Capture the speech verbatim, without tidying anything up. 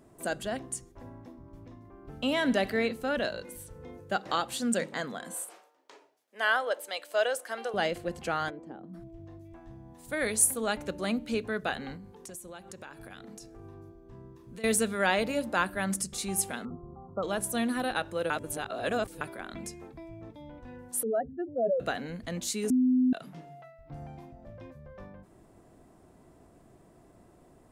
subject, and decorate photos. The options are endless. Now let's make photos come to life with Draw and Tell. First, select the blank paper button to select a background. There's a variety of backgrounds to choose from, but let's learn how to upload a background. Select the photo button and choose photo.